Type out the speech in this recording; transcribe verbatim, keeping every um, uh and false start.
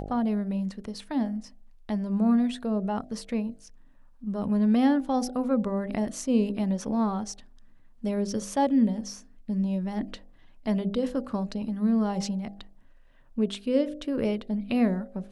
body remains with his friends, and the mourners go about the streets. But when a man falls overboard at sea and is lost, there is a suddenness in the event and a difficulty in realizing it, which give to it an air of